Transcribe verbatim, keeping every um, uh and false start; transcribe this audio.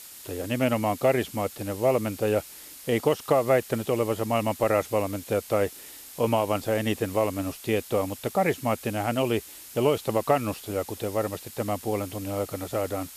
Ja nimenomaan karismaattinen valmentaja, ei koskaan väittänyt olevansa maailman paras valmentaja tai omaavansa eniten valmennustietoa, mutta karismaattinen hän oli ja loistava kannustaja, kuten varmasti tämän puolen tunnin aikana saadaan